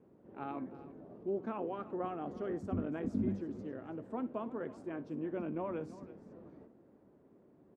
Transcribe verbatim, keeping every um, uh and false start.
Um, we'll kind of walk around. I'll show you some of the nice features here. On the front bumper extension, you're going to notice